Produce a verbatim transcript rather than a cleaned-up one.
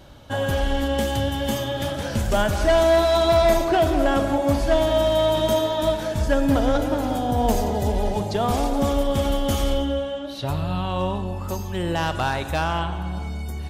Và sao không làm phù sa dâng mỡ màu cho sao không là bài ca